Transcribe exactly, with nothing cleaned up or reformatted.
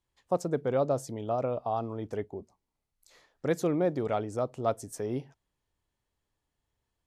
față de perioada similară a anului trecut. Prețul mediu realizat la țiței